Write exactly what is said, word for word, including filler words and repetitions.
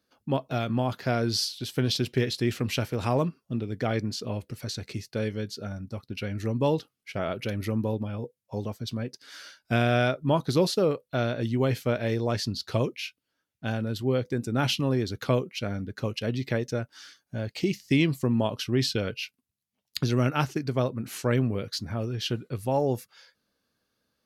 Uh, Mark has just finished his PhD from Sheffield Hallam under the guidance of Professor Keith Davids and Doctor James Rumbold. Shout out James Rumbold, my old, old office mate. Uh, Mark is also uh, a UEFA A licensed coach and has worked internationally as a coach and a coach educator. A key theme from Mark's research is around athlete development frameworks and how they should evolve